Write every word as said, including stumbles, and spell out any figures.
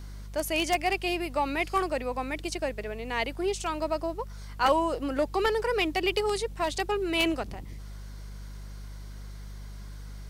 तो सही जगह कहीं भी गवर्नमेंट कौन कर गवर्नमेंट किसी करें नारी को ही स्ट्रंग होगा हम आउ लोक मान मेंटालिटी हूँ फर्स्ट ऑफ ऑल मेन कथा